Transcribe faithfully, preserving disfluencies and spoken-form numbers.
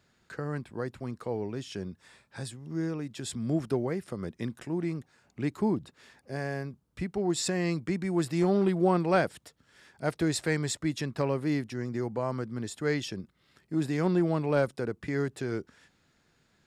current right-wing coalition has really just moved away from it, including Likud. And people were saying Bibi was the only one left after his famous speech in Tel Aviv during the Obama administration. He was the only one left that appeared to